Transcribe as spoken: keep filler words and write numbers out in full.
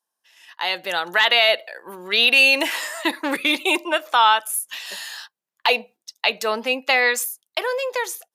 I have been on Reddit reading, reading the thoughts. I, I don't think there's, I don't think there's